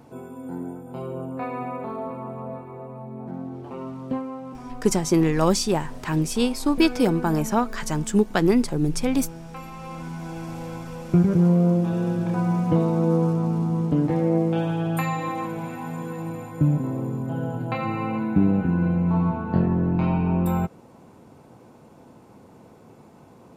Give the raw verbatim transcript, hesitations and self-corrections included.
그 자신을 러시아, 당시 소비에트 연방에서 가장 주목받는 젊은 첼리스트.